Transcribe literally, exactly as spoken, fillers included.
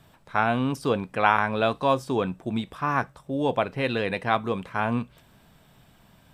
ทั้งส่วนกลางแล้วก็ส่วนภูมิภาคทั่วประเทศเลยนะครับรวมทั้ง